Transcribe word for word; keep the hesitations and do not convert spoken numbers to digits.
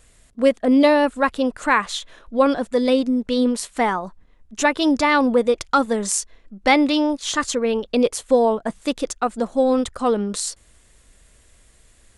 With a nerve-wracking crash, one of the laden beams fell, dragging down with it others, bending, shattering in its fall a thicket of the horned columns.